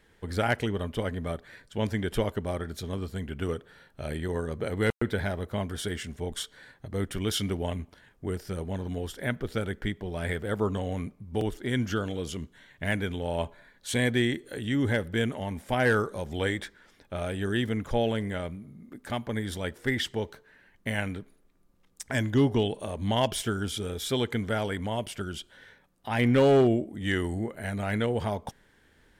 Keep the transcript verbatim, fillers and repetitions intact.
Exactly what I'm talking about. It's one thing to talk about it. It's another thing to do it. Uh, you're about to have a conversation, folks, about to listen to one with uh, one of the most empathetic people I have ever known, both in journalism and in law. Sandy, you have been on fire of late. Uh, you're even calling um, companies like Facebook and and Google uh, mobsters, uh, Silicon Valley mobsters. I know you, and I know how